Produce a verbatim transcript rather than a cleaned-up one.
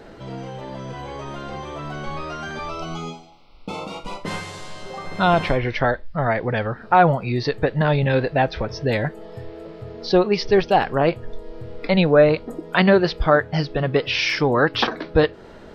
Ah, treasure chart. Alright, whatever. I won't use it, but now you know that that's what's there. So at least there's that, right? Anyway, I know this part has been a bit short, but